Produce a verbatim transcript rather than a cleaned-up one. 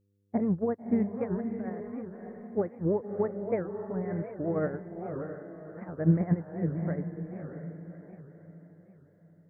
And what do Democrats, like, what, what's their plan for how to manage the crisis?